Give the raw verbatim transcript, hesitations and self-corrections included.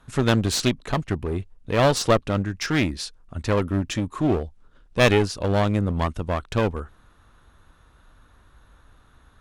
For them to sleep comfortably, they all slept under trees until it grew too cool, that is, along in the month of October.